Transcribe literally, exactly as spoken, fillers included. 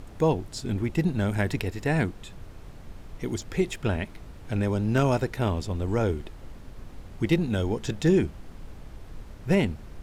bolts and we didn't know how to get it out. It was pitch black and there were no other cars on the road. We didn't know what to do. Then